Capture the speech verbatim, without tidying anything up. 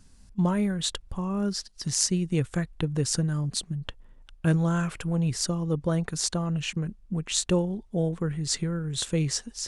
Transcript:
Myers paused to see the effect of this announcement, and laughed when he saw the blank astonishment which stole over his hearers' faces.